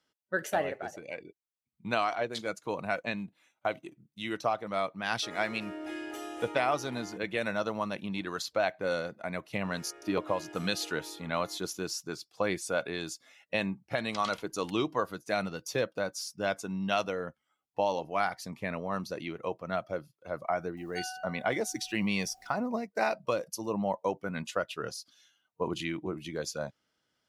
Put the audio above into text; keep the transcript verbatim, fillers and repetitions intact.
we're excited like about this. it. No, I think that's cool. And ha- and have, you were talking about mashing. I mean, the thousand is, again, another one that you need to respect. Uh, I know Cameron Steele calls it the mistress. You know, it's just this this place that is, and depending on if it's a loop or if it's down to the tip, that's that's another ball of wax and can of worms that you would open up. Have have either of you raced? I mean, I guess Extreme E is kind of like that, but it's a little more open and treacherous. What would you What would you guys say?